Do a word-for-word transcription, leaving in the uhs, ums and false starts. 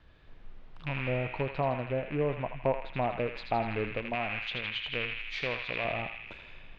On the Cortana bit, your box might be expanded, but mine have changed to be shorter like that.